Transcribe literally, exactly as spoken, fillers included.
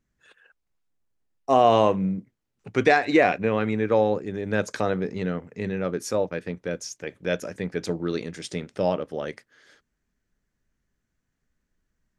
Um, but that, yeah, no, I mean, it all, and, and that's kind of, you know, in and of itself, I think that's, that, that's, I think that's a really interesting thought of like,